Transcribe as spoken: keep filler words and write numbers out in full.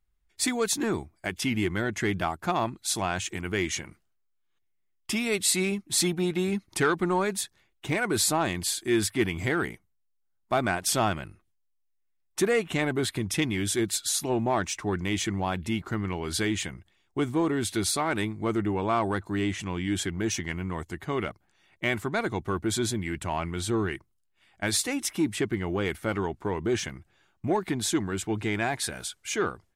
See what's new at tdameritrade.com slash innovation. T H C, C B D, terpenoids, cannabis science is getting hairy. By Matt Simon. Today, cannabis continues its slow march toward nationwide decriminalization, with voters deciding whether to allow recreational use in Michigan and North Dakota, and for medical purposes in Utah and Missouri. As states keep chipping away at federal prohibition, more consumers will gain access, sure,